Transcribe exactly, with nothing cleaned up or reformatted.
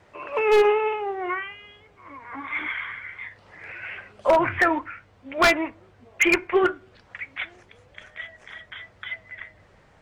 Also, when people